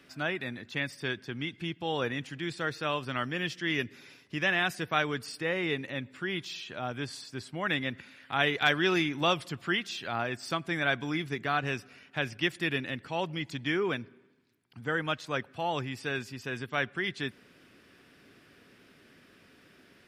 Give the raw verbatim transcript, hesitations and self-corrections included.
tonight and a chance to, to meet people and introduce ourselves and our ministry. And he then asked if I would stay and, and preach uh, this this morning. And I, I really love to preach. Uh, it's something that I believe that God has has gifted and, and called me to do. And very much like Paul, he says, he says, if I preach it,